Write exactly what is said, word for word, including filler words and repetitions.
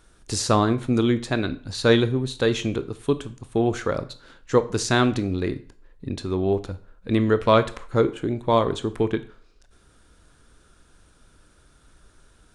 To sign from the lieutenant, a sailor who was stationed at the foot of the foreshrouds dropped the sounding lead into the water, and in reply to coach inquiries reported